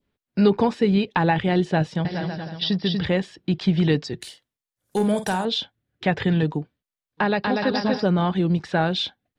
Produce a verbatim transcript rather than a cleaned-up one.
Nos conseillers à la réalisation, Judith Bresse et Kivy Leduc. Au montage, Catherine Legault. À la conception sonore et au mixage,